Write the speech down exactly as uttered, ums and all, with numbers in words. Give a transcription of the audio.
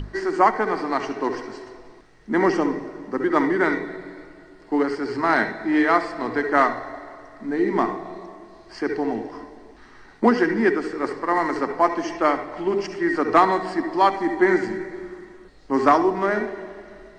се закана за нашето општество. Не можам да бидам мирен кога се знае и е јасно дека не има се помалку. Може ние да се расправаме за патишта, клучки, за даноци, плати и пензии, но залудно е